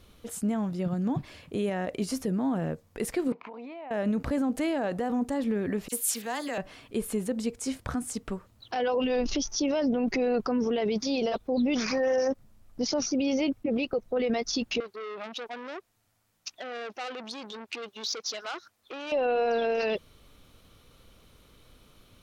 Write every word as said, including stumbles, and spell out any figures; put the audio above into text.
Ciné Environnement. Et, euh, et justement, euh, est-ce que vous pourriez euh, nous présenter euh, davantage le, le festival et ses objectifs principaux ? Alors le festival, donc euh, comme vous l'avez dit, il a pour but de, de sensibiliser le public aux problématiques de l'environnement euh, par le biais donc, du septième art. Et, euh,